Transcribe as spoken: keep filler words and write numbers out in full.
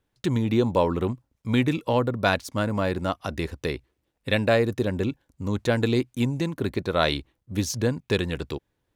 Left medium ബൗളറും middle order ബാറ്റ്സ്മാനുമായിരുന്ന അദ്ദേഹത്തെ രണ്ടായിരത്തി രണ്ടിൽ നൂറ്റാണ്ടിലെ ഇന്ത്യൻ ക്രിക്കറ്ററായി വിസ്ഡൻ തിരഞ്ഞെടുത്തു.